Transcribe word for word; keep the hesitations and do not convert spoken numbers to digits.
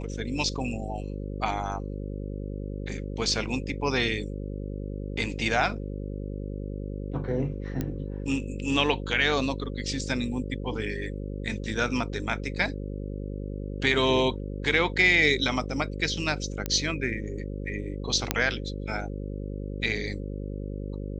referimos como a eh, pues algún tipo de entidad. Ok. No lo creo, no creo que exista ningún tipo de entidad matemática, pero creo que la matemática es una abstracción de, de cosas reales. O sea, eh,